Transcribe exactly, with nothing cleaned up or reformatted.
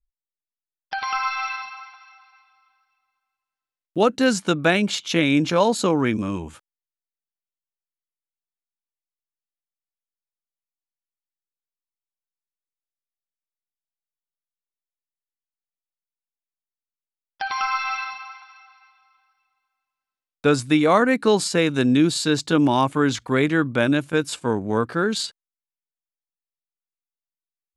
What does the bank's change also remove? Does the article say the new system offers greater benefits for workers?